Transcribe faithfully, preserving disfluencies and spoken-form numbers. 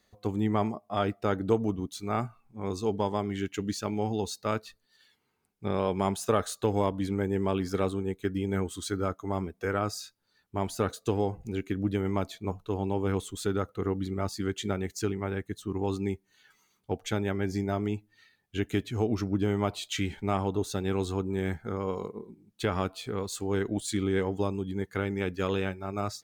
to vnímam aj tak do budúcna s obavami, že čo by sa mohlo stať. Mám strach z toho, aby sme nemali zrazu niekedy iného suseda, ako máme teraz. Mám strach z toho, že keď budeme mať no, toho nového suseda, ktorého by sme asi väčšina nechceli mať, aj keď sú rôzni občania medzi nami, že keď ho už budeme mať, či náhodou sa nerozhodne uh, ťahať uh, svoje úsilie, ovládnuť iné krajiny aj ďalej aj na nás,